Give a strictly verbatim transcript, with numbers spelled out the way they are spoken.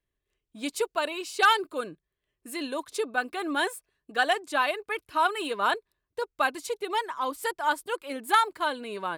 یہ چھ پریشان کن ز لوٗکھ چھ بنٛکن منٛز غلط جاین پیٹھ تھاونہٕ یوان تہٕ پتہٕ چھ تمن اوسط آسنُک الزام كھالنہٕ یوان۔